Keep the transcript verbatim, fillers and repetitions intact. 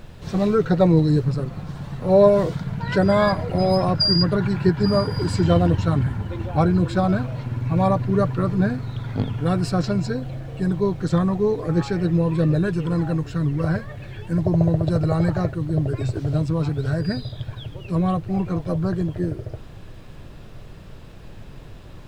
समझ लो ख़त्म हो गई है फसल, और चना और आपकी मटर की खेती में इससे ज़्यादा नुकसान है, भारी नुकसान है। हमारा पूरा प्रयत्न है राज्य शासन से कि इनको किसानों को अधिक से अधिक मुआवजा मिले, जितना इनका नुकसान हुआ है इनको मुआवजा दिलाने का, क्योंकि हम विधानसभा से विधायक हैं, तो हमारा पूर्ण कर्तव्य है कि इनके